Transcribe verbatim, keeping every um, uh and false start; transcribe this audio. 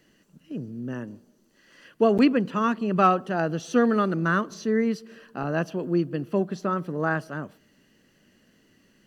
Amen. Well, we've been talking about uh, the Sermon on the Mount series. Uh, that's what we've been focused on for the last, I don't know,